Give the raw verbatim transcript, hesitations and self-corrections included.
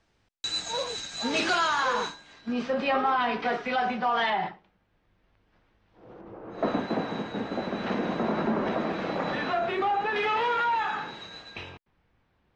Nicola! Nisam ti ja majka, silazi dole!